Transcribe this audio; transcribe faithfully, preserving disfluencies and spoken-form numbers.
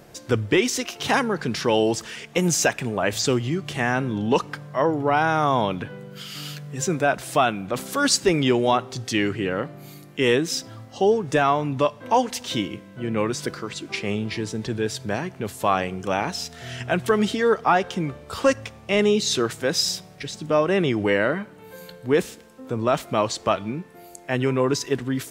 the basic camera controls in Second Life so you can look around. Isn't that fun? The first thing you'll want to do here is hold down the Alt key. You notice the cursor changes into this magnifying glass, and from here I can click any surface, just about anywhere, with the left mouse button, and you'll notice it refreshes